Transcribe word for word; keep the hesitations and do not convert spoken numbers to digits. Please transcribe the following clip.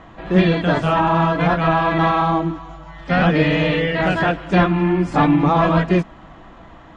तीर्थसाधकानां तदेकसत्यं सम्भवति।